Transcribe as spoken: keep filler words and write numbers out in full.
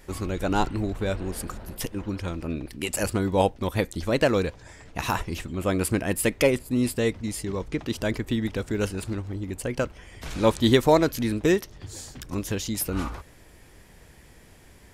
Muss man da Granaten hochwerfen, muss einen Zettel runter und dann geht's erstmal überhaupt noch heftig weiter, Leute. Ja, ich würde mal sagen, das ist mit eins der geilsten Easter Eggs, die es hier überhaupt gibt. Ich danke Fiebig dafür, dass er es mir nochmal hier gezeigt hat. Dann lauft ihr hier vorne zu diesem Bild und zerschießt dann